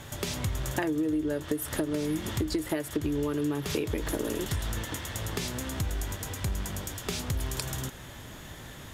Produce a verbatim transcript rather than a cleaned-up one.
I really love this color. It just has to be one of my favorite colors.